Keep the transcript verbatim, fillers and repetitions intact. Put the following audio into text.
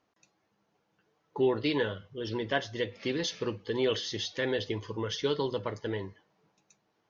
Coordina les unitats directives per obtenir els sistemes d'informació del Departament.